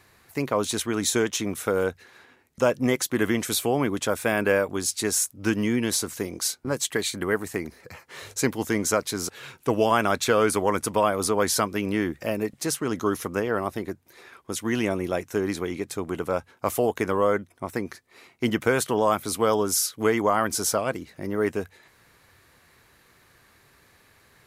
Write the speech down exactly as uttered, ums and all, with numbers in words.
I think I was just really searching for that next bit of interest for me, which I found out was just the newness of things. And that stretched into everything. Simple things such as the wine I chose or wanted to buy, it was always something new. And it just really grew from there. And I think it was really only late thirties where you get to a bit of a, a fork in the road, I think, in your personal life as well as where you are in society. And you're either